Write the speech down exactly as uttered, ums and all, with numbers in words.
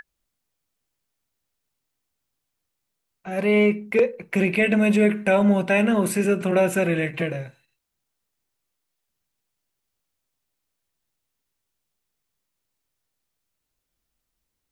अरे, क्रिकेट में जो एक टर्म होता है ना, उसी से थोड़ा सा रिलेटेड है।